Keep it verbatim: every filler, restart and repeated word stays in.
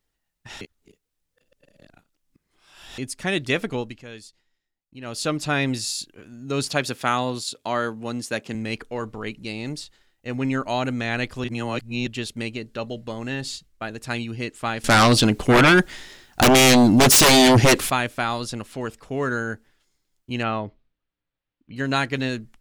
it's kind of difficult because, you know, sometimes those types of fouls are ones that can make or break games. And when you're automatically, you know, you just make it double bonus by the time you hit five fouls in a quarter. I mean, let's say you hit five fouls in a fourth quarter, you know, you're not going to